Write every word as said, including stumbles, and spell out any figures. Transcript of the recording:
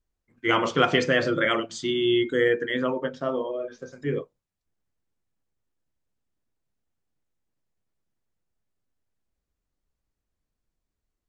Digamos que la fiesta ya es el regalo en sí. ¿Que tenéis algo pensado en este sentido?